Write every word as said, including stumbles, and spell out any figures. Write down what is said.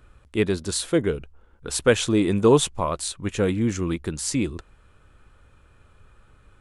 It is disfigured, especially in those parts which are usually concealed.